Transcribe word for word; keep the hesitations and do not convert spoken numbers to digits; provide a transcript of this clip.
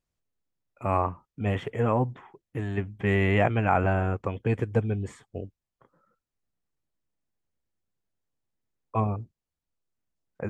اه ماشي. ايه العضو اللي بيعمل على تنقية الدم من السموم؟ اه